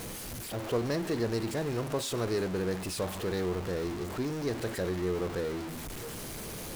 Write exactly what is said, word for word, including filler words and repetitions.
Attualmente gli americani non possono avere brevetti software europei e quindi attaccare gli europei.